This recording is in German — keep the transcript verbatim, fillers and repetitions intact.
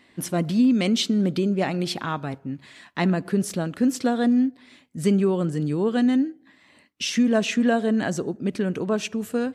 Und zwar die Menschen, mit denen wir eigentlich arbeiten. Einmal Künstler und Künstlerinnen, Senioren, Seniorinnen, Schüler, Schülerinnen, also Mittel- und Oberstufe,